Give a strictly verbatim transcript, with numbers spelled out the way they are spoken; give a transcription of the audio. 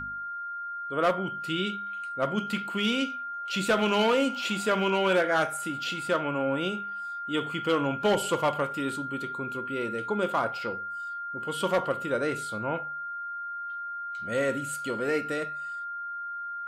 Dove la butti? La butti qui. Ci siamo noi, ci siamo noi ragazzi, ci siamo noi. Io qui però non posso far partire subito il contropiede. Come faccio? Lo posso far partire adesso, no? Eh, rischio, vedete?